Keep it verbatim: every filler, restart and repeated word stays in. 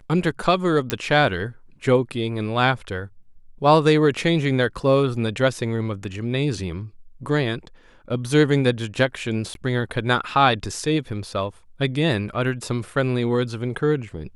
Under cover of the chatter, joking, and laughter, while they were changing their clothes in the dressing room of the gymnasium, Grant, observing the dejection Springer could not hide to save himself, again uttered some friendly words of encouragement.